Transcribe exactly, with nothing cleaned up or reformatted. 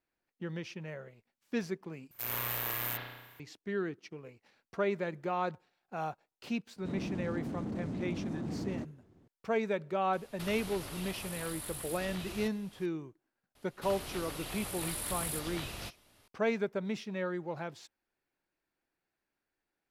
your missionary, physically, spiritually. Pray that God uh, keeps the missionary from temptation and sin. Pray that God enables the missionary to blend into the culture of the people he's trying to reach. Pray that the missionary will have